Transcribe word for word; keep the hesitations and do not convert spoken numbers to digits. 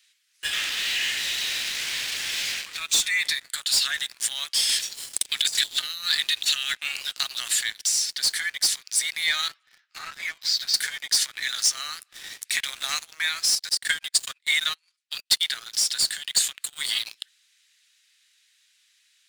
Dort steht in Gottes heiligen Wort: Und es geschah in den Tagen Amraphels, des Königs von Sinia, Arius, des Königs von Elasar, Kedorlaomers, des Königs von Elam und Tidals, des Königs von Goyim.